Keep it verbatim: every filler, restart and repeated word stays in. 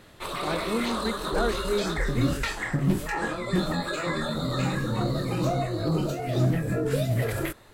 My only rich hurricane season.